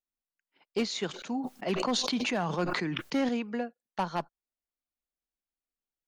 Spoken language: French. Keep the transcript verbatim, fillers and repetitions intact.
Et surtout, elle constitue un recul terrible par rapport